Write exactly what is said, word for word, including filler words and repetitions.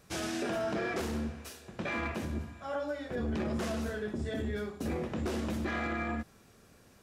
I don't leave you because I'm here to tell you